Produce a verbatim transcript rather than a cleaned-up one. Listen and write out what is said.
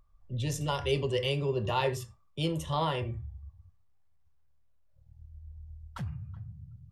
just not able to angle the dives in time